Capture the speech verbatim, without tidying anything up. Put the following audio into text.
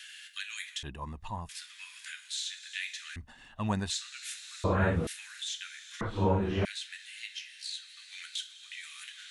I loitered on the paths of our house in the daytime, and when the sun had fallen, the forest, knowing along the jasmine hedges of the woman's courtyard,